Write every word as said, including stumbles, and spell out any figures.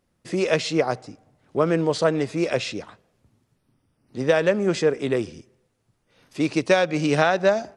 في الشيعة ومن مصنفي الشيعة، لذا لم يشر إليه في كتابه هذا